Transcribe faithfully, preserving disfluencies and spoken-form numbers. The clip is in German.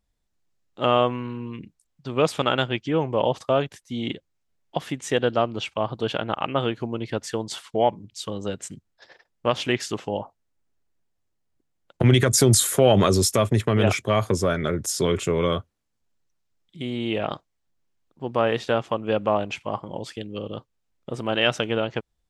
Ähm, Du wirst von einer Regierung beauftragt, die offizielle Landessprache durch eine andere Kommunikationsform zu ersetzen. Was schlägst du vor? Kommunikationsform, also es darf nicht mal mehr eine Ja, Sprache sein als solche, oder? ja. Wobei ich da von verbalen Sprachen ausgehen würde. Also mein erster Gedanke.